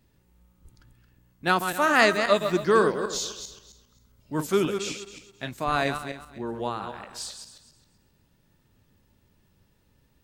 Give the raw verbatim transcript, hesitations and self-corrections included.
Now five of the girls were foolish, and five were wise.